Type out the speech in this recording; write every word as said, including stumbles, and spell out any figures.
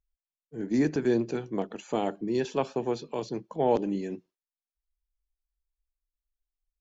In wiete winter makket faak mear slachtoffers as in kâldenien.